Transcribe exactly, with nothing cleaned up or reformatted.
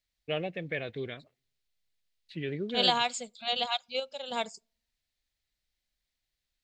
Controlar la temperatura. Si yo digo que la- Relajarse, relajarse, yo digo que relajarse.